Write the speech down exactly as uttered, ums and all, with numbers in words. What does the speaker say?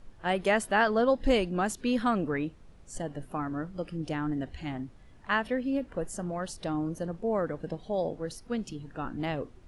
"I guess that little pig must be hungry," said the farmer, looking down in the pen, after he had put some more stones and a board over the hole where Squinty had gotten out.